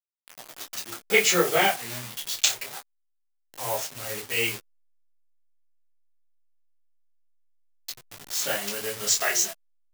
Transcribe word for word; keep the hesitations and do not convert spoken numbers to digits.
picture of that, and then just take it off maybe. Staying within the spacing.